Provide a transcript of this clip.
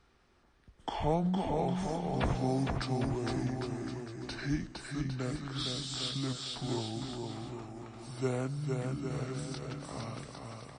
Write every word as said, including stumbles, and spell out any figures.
Come off the motorway, take the next slip road, then left.